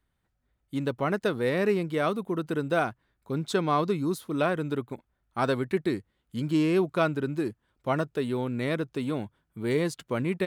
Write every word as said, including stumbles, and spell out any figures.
இந்தப் பணத்த வேற எங்கேயாவது கொடுத்திருந்தா கொஞ்சமாவது யூஸ்ஃபுல்லா இருந்திருக்கும், அத விட்டுட்டு இங்கேயே உக்காந்திருந்து பணத்தையும் நேரத்தையும் வேஸ்ட் பண்ணிட்டேன்.